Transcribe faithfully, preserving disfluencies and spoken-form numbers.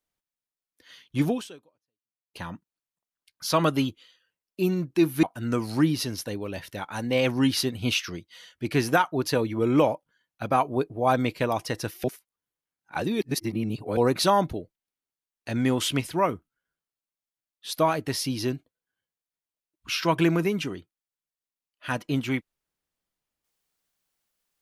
You've also got to count some of the individual and the reasons they were left out and their recent history, because that will tell you a lot about why Mikel Arteta fought. For example, Emile Smith-Rowe started the season struggling with injury, had injury